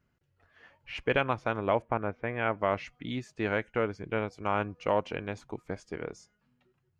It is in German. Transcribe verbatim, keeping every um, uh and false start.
Später nach seiner Laufbahn als Sänger war Spies Direktor des internationalen George Enescu Festivals.